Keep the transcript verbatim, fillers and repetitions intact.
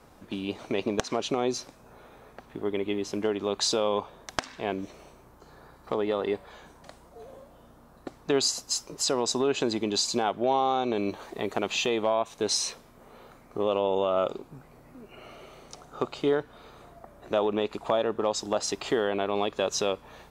be making this much noise. People are going to give you some dirty looks, so, and probably yell at you. There's several solutions. You can just snap one and, and kind of shave off this little uh, hook here. That would make it quieter, but also less secure, and I don't like that. So